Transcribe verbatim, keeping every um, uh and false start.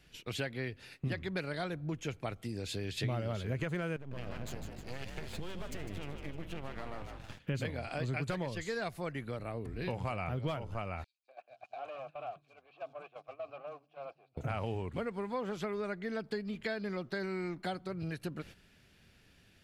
O sea que ya mm. que me regalen muchos partidos eh, seguidos. Vale, vale, de aquí a final de temporada. Eso. Muy bien, Pachi. Y muchos bacalaos. Eso. Venga, nos escuchamos. Que se quede afónico, Raúl. ¿eh? Ojalá, ojalá. Vale, para, pero que sea por eso. Fernando, Raúl, muchas gracias. Raúl. Bueno, pues vamos a saludar aquí en la técnica en el Hotel Carton en este...